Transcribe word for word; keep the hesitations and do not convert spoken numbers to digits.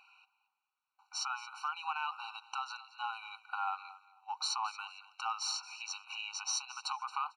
So, for anyone out there that doesn't know um, what Simon does, he's a, he is a cinematographer.